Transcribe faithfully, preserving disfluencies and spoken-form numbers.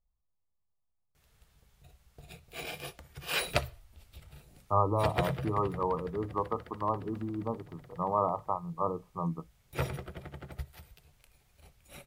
اه لا، في اي هو الاس ذات ان هو الاي بي نيجاتيف، ان هو اسرع من الار اكس نمبر.